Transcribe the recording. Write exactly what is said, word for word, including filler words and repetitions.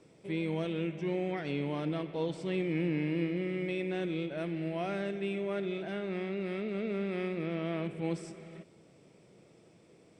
والجوع ونقص من الأموال والأنفس